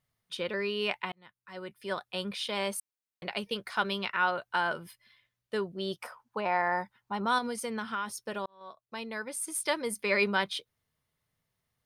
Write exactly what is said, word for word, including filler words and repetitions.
jittery and I would feel anxious. And I think coming out of the week where my mom was in the hospital, my nervous system is very much